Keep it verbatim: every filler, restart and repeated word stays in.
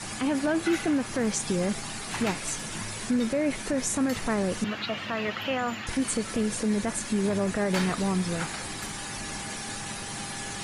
I have loved you from the first, dear. Yes, from the very first summer twilight in which I saw your pale, pensive face in the dusky little garden at Wandsworth.